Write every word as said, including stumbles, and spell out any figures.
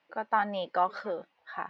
ก็ตอนนี้ก็คือค่ะ